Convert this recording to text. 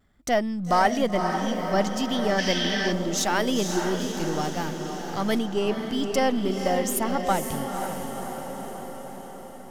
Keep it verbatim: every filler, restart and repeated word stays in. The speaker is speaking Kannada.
ಟನ್ ಬಾಲ್ಯದಲ್ಲಿ ವರ್ಜೀನಿಯಾದಲ್ಲಿ ಒಂದು ಶಾಲೆಯಲ್ಲಿ ಓದುತ್ತಿರುವಾಗ ಅವನಿಗೆ ಪೀಟರ್ ಮಿಲ್ಲರ್ ಸಹಪಾಠಿ.